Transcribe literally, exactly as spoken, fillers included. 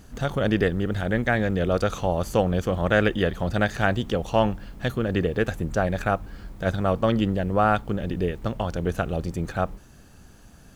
ถ้าคุณอดิเดชมีปัญหาเรื่องการเงินเดี๋ยวเราจะขอส่งในส่วนของรายละเอียดของธนาคารที่เกี่ยวข้องให้คุณอดิเดชได้ตัดสินใจนะครับแต่ทางเราต้องยืนยันว่าคุณอดิเดชต้องออกจากบริษัทเราจริงๆครับ